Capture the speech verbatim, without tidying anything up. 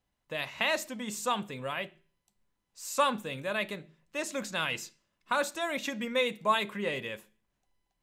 There has to be something, right? Something that I can... This looks nice. How steering should be made by creative.